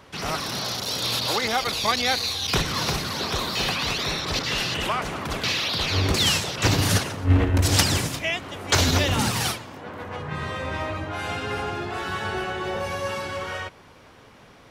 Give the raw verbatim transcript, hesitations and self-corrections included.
Uh, are we having fun yet? Last. Can't defeat Jedi.